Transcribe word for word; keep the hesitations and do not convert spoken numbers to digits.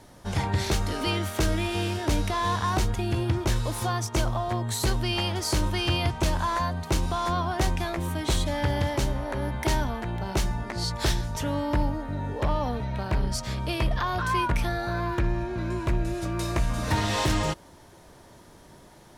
Du vill för eviga allting, och fast jag också vill så vet jag att vi bara kan försöka hoppas, tro och hoppas i allt vi kan.